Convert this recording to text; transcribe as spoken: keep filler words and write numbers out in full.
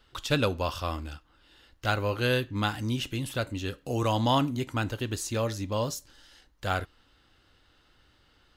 کچه لوباخانه. در واقع معنیش به این صورت میشه: اورامان یک منطقه بسیار زیباست در